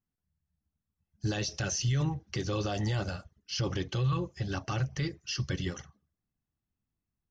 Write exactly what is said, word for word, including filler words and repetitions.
La estación quedó dañada, sobre todo en la parte superior.